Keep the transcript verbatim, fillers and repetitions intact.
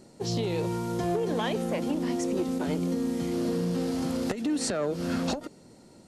You. He likes it. He likes for you to find it. They do so. Hope